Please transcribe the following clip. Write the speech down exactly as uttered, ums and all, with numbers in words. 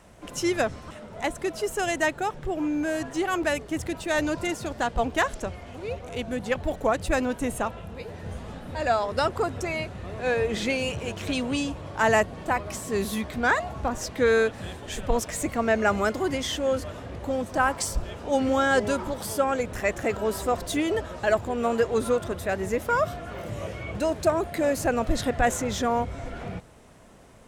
Active. Est-ce que tu serais d'accord pour me dire bah, qu'est-ce que tu as noté sur ta pancarte ? Oui. Et me dire pourquoi tu as noté ça ? Oui. Alors, d'un côté, euh, j'ai écrit oui à la taxe Zuckman parce que je pense que c'est quand même la moindre des choses qu'on taxe au moins à deux pour cent les très très grosses fortunes alors qu'on demande aux autres de faire des efforts. D'autant que ça n'empêcherait pas ces gens